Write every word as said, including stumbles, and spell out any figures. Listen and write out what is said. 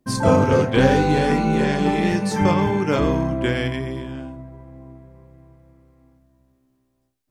It's photo day, yeah, yeah, it's photo day.